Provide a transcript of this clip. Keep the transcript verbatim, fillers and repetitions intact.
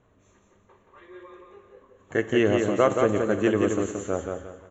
Какие государства не входили в СССР?